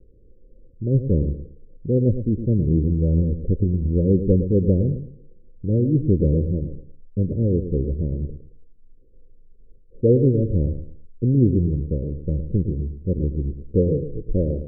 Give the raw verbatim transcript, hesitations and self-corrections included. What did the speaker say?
My friend, there must be some reason why our cooking drives them so down. Now you forget a hand, and I will say a hand. So they went off, amusing themselves by thinking what was in store for Paul.